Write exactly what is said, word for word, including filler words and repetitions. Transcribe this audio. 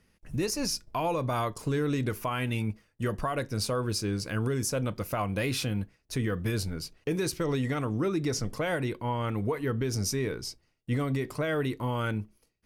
This is all about clearly defining your product and services and really setting up the foundation to your business. In this pillar, you're going to really get some clarity on what your business is. You're going to get clarity on